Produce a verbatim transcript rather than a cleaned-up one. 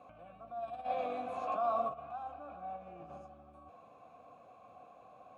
In the maze, and the maze.